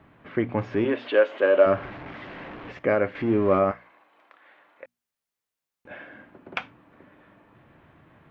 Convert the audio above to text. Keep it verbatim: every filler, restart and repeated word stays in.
frequency. It's just that uh, it's got a few uh,